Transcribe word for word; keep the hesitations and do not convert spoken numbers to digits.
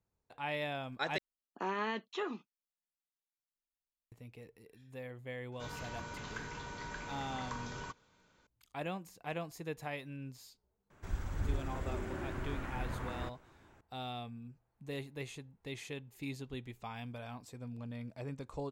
I um I think I, uh true. I think it, it they're very well set up to be. Um, I don't I don't see the Titans doing all that doing as well. Um, they they should they should feasibly be fine, but I don't see them winning. I think the Colts